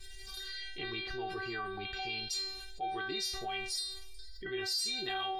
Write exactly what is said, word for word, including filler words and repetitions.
and we come over here and we paint over these points, you're going to see now